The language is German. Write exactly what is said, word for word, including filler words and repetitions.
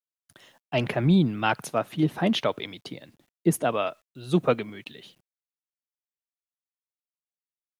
Ein Kamin mag zwar viel Feinstaub emittieren, ist aber super gemütlich.